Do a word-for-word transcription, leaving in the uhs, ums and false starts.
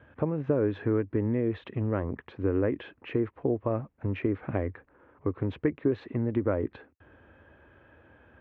Some of those who had been nearest in rank to the late Chief Pauper and Chief Hag were conspicuous in the debate.